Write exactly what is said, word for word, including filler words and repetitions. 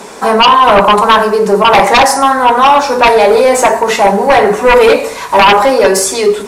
Vraiment, euh, quand on arrivait devant la classe, non, non, non, je ne veux pas y aller, elle s'accrochait à nous, elle pleurait. Alors après, il y a aussi euh, toute